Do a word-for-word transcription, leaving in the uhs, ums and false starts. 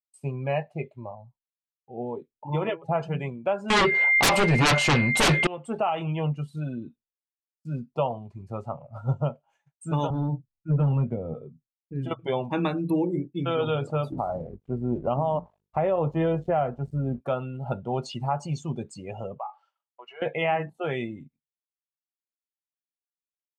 thematic 吗？我有点不太确定，但是 object detection 最多最大的应用就是自动停车场了，自动、哦、自动那个就不用，还蛮多应用，对对对，车牌就是，然后还有接下来就是跟很多其他技术的结合吧。我觉得 A I 最